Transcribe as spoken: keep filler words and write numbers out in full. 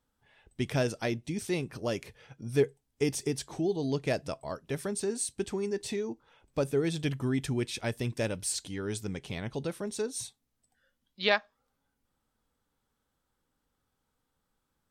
because I do think like there it's it's cool to look at the art differences between the two, but there is a degree to which I think that obscures the mechanical differences. Yeah.